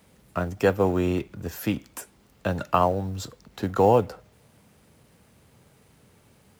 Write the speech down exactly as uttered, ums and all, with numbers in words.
and give away the feet in alms to God.